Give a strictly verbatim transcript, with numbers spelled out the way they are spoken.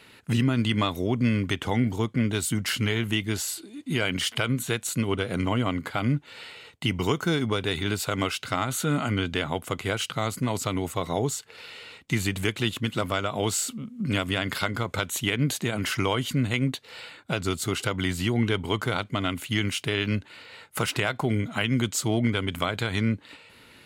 wie man die maroden Betonbrücken des Südschnellweges eher instand setzen oder erneuern kann. Die Brücke über der Hildesheimer Straße, eine der Hauptverkehrsstraßen aus Hannover raus, die sieht wirklich mittlerweile aus, ja, wie ein kranker Patient, der an Schläuchen hängt. Also zur Stabilisierung der Brücke hat man an vielen Stellen Verstärkungen eingezogen, damit weiterhin